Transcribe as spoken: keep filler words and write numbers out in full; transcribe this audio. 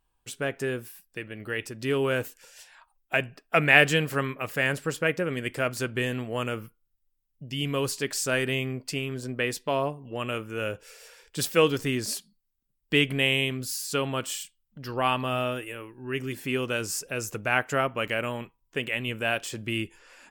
perspective, they've been great to deal with. I'd imagine from a fan's perspective, I mean, the Cubs have been one of the most exciting teams in baseball, one of the just filled with these big names, so much drama, you know, Wrigley Field as as the backdrop. Like, I don't think any of that should be